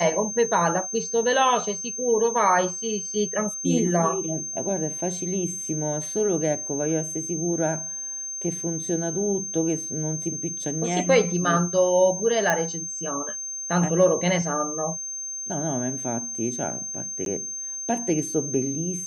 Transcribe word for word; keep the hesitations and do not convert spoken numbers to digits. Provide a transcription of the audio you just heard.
Eh, con PayPal, acquisto veloce, sicuro, vai, sì, sì, Sì, tranquilla. sì, eh, guarda, è facilissimo, è solo che ecco, voglio essere sicura che funziona tutto, che s- non si impiccia Così poi ti niente. mando pure la recensione. Eh, Tanto loro che ne sanno. no, no, ma infatti, cioè, a parte che, a parte che so bellissimo.